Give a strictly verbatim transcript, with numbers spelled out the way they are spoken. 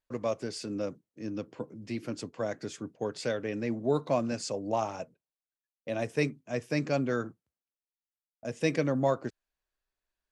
about this in the, in the pr- defensive practice report Saturday, and they work on this a lot. And I think, I think under, I think under Marcus,